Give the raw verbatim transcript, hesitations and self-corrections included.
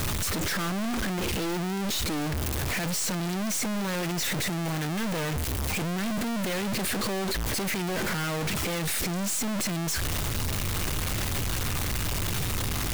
The trauma and the A D H D have so many similarities between one another, it might be very difficult to figure out if these symptoms